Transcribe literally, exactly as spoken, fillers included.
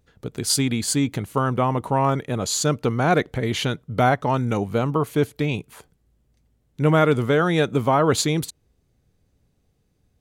But the C D C confirmed Omicron in a symptomatic patient back on November fifteenth. No matter the variant, the virus seems